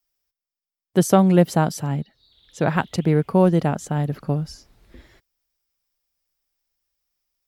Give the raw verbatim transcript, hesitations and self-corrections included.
The song lives outside, so it had to be recorded outside, of course.